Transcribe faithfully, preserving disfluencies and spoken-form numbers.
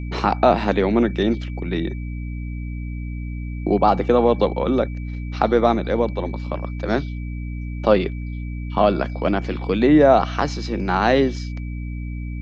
محققها اليومين الجايين في الكلية. وبعد كده برضه بقول لك حابب اعمل ايه برضه لما اتخرج. تمام. طيب، هقول لك وانا في الكلية حاسس ان عايز